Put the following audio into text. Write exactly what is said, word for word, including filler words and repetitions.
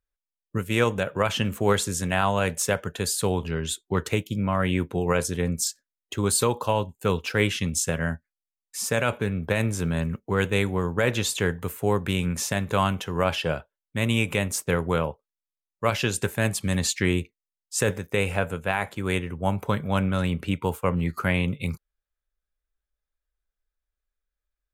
revealed that Russian forces and allied separatist soldiers were taking Mariupol residents to a so-called filtration center set up in Benjamin, where they were registered before being sent on to Russia, many against their will. Russia's defense ministry said that they have evacuated one point one million people from Ukraine,